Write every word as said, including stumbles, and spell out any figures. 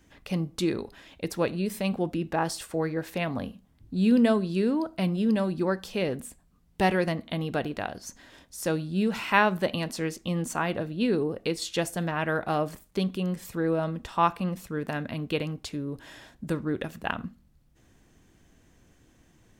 can do. It's what you think will be best for your family. You know you and you know your kids better than anybody does. So you have the answers inside of you. It's just a matter of thinking through them, talking through them, and getting to the root of them.